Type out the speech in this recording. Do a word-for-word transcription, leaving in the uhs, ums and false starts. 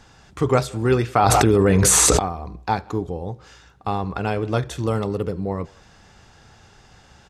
progressed really fast through the ranks um, at Google, um, and I would like to learn a little bit more